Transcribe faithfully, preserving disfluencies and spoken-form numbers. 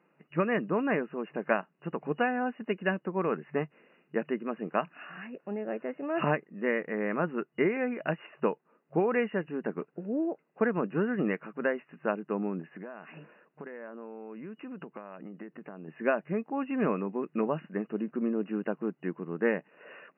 去年どんな予想をしたか、ちょっと答え合わせ的なところをですね、やっていきませんか？はい、お願いいたします。はい。で、えー、まず エーアイ アシスト、高齢者住宅。おこれも徐々にね、拡大しつつあると思うんですが、はい、これ、あの、YouTube とかに出てたんですが、健康寿命をのぼ伸ばすね、取り組みの住宅っていうことで、